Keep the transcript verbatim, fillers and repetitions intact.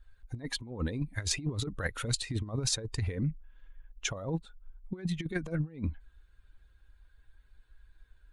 The next morning, as he was at breakfast, his mother said to him, "Child, where did you get that ring?"